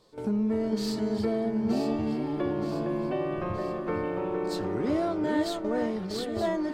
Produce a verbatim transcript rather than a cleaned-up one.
The missus and me, it's a real nice way to spend the